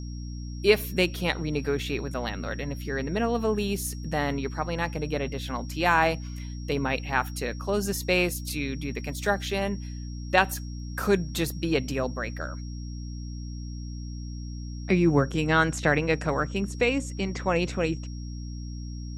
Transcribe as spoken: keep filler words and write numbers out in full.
if they can't renegotiate with the landlord. And if you're in the middle of a lease, then you're probably not going to get additional T I. They might have to close the space to do the construction. That's could just be a deal breaker. Are you working on starting a co-working space in twenty twenty-three?